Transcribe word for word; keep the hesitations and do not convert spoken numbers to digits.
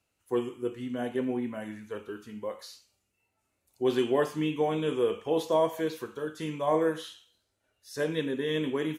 for the P MAG M O E magazines are thirteen bucks. Was it worth me going to the post office for thirteen dollars, sending it in, waiting